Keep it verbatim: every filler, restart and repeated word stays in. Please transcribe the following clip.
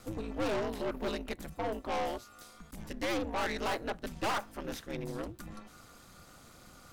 We will, Lord willing, get to phone calls. Today, Marty lighting up the dock from the screening room.